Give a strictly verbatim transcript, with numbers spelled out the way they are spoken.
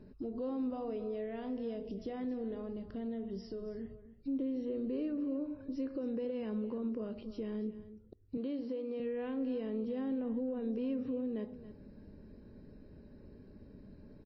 Mgomba wenye rangi ya kijani unaonekana vizuri. Ndizi mbivu ziko mbele ya mgomba wa kijani. Ndizi zenye rangi ya njano huwa mbivu na